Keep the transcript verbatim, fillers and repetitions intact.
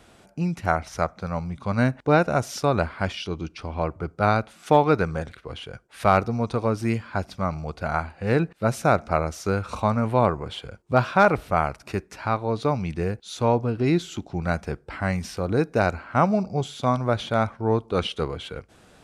این طرح ثبت نام میکنه باید از سال هشتاد و چهار به بعد فاقد ملک باشه. فرد متقاضی حتما متأهل و سرپرست خانوار باشه و هر فرد که تقاضا میده سابقه سکونت پنج ساله در همون استان و شهر رو داشته باشه.